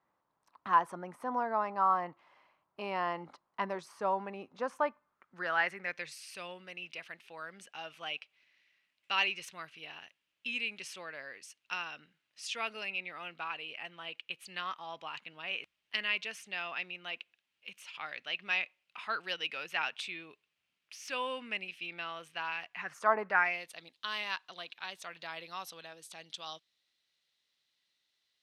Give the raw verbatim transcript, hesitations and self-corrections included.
has something similar going on. And and there's so many, just like realizing that there's so many different forms of like body dysmorphia, eating disorders, um, struggling in your own body, and like it's not all black and white. And I just know, I mean, like it's hard. Like my heart really goes out to so many females that have started diets. I mean, I like I started dieting also when I was ten, twelve.